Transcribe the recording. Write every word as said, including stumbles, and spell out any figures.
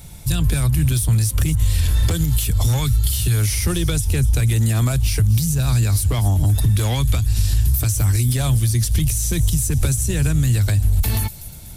bien perdu de son esprit punk rock. Cholet Basket a gagné un match bizarre hier soir en, en Coupe d'Europe face à Riga. On vous explique ce qui s'est passé à la Meilleraie.